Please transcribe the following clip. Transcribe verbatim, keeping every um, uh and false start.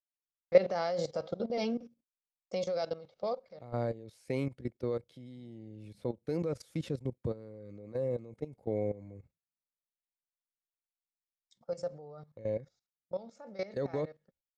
Verdade, tá tudo bem. Tem jogado muito pôquer? Ah, eu sempre tô aqui soltando as fichas no pano, né? Não tem como. Coisa boa. É. Bom saber, Eu gosto, cara.